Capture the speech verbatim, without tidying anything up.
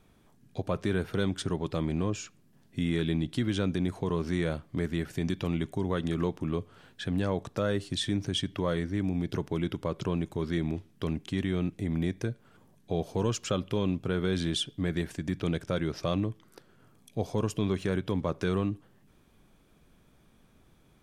Ο πατήρ Εφραίμ Ξηροποταμινός, η ελληνική βυζαντινή χοροδία με διευθυντή τον Λικούργο Αγγελόπουλο, σε μια οκτάεχη σύνθεση του αηδήμου Μητροπολίτου Πατρών Νικοδήμου, τον Κύριον υμνείται, ο χορός ψαλτών Πρεβέζης με διευθυντή τον Νεκτάριο Θάνο, ο χορός των Δοχιαριτών Πατέρων,